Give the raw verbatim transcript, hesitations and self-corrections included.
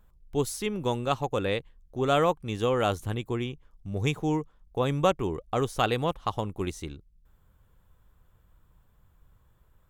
পশ্চিম গংগাসকলে কোলাৰক নিজৰ ৰাজধানী কৰি মহীশূৰ, কইম্বাটুৰ আৰু চালেমত শাসন কৰিছিল।